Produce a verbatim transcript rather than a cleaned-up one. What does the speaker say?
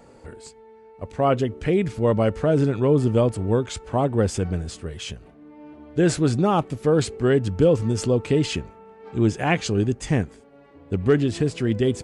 a project paid for by President Roosevelt's Works Progress Administration. This was not the first bridge built in this location. It was actually the tenth. The bridge's history dates